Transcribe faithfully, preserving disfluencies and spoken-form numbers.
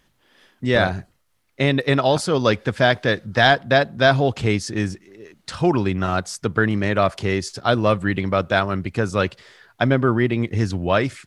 Yeah. But, and and also like the fact that that that that whole case is totally nuts. The Bernie Madoff case. I love reading about that one because like I remember reading his wife